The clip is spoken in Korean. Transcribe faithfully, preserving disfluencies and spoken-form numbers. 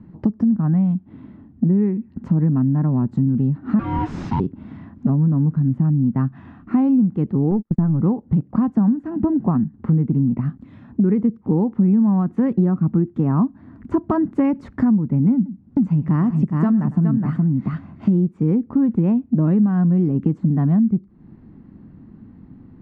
어떻든 간에 늘 저를 만나러 와준 우리 하일씨 너무너무 감사합니다. 하일님께도 무상으로 백화점 상품권 보내드립니다. 노래 듣고 볼륨 어워즈 이어가 볼게요. 첫 번째 축하 무대는 제가, 제가 직접 나섭니다. 나섭니다. 헤이즈 콜드의 너의 마음을 내게 준다면 듣